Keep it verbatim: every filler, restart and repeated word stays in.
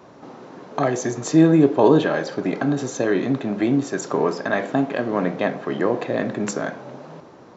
I sincerely apologize for the unnecessary inconveniences caused, and I thank everyone again for your care and concern.